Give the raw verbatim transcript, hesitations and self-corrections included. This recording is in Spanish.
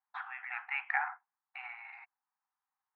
su biblioteca, eh,